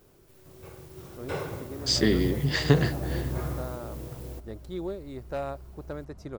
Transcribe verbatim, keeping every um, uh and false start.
Lo digo porque tiene mayor Sí. presencia en, está Yanquihue y está justamente Chiloé.